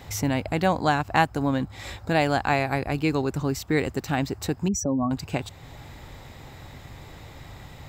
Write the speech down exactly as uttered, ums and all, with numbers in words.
And I, I don't laugh at the woman, but I, I, I giggle with the Holy Spirit at the times it took me so long to catch.